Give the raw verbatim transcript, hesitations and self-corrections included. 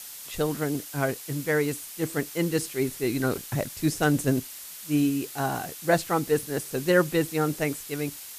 children are in various different industries. You know, I have two sons in the uh, restaurant business, so they're busy on Thanksgiving.